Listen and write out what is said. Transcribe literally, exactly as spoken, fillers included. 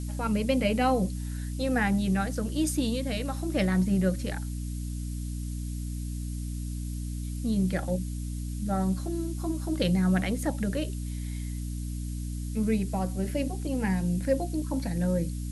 qua mấy bên đấy đâu. Nhưng mà nhìn nó giống y xì như thế mà không thể làm gì được chị ạ. Nhìn kiểu vâng, không không không thể nào mà đánh sập được ấy. Report với Facebook nhưng mà Facebook cũng không trả lời.